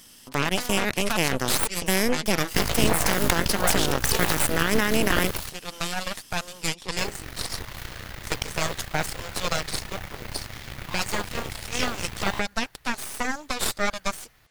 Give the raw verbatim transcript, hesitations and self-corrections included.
body hair and candles. Then get a fifteen stem bunch of tulips for just nine ninety-nine. Firmale para ninguém que ele existe. Se quiser, eu te passo no direct depois. Mas eu vi um filme que é uma adaptação da história da cidade.